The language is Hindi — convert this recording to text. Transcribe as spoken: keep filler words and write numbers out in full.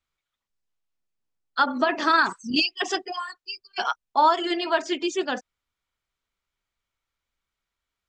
अब बट हाँ, ये कर सकते हैं आप कि कोई और यूनिवर्सिटी से कर